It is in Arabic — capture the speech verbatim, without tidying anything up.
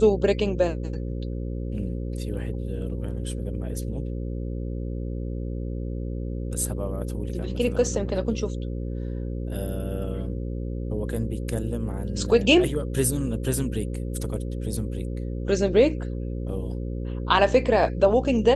بريكنج باد. مم. في واحد ربع انا مش مجمع اسمه، بس هبقى ابعتهولك عامة بيحكي لي قصه على يمكن اكون شفته. آه هو كان بيتكلم عن سكويد جيم. ايوه بريزون بريزون بريك، افتكرت بريزون بريك. بريزن بريك اه على فكره ذا ووكينج